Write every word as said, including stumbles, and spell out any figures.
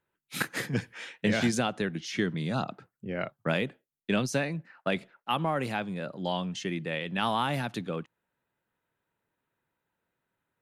and yeah. she's not there to cheer me up. Yeah. Right? You know what I'm saying? Like, I'm already having a long, shitty day, and now I have to go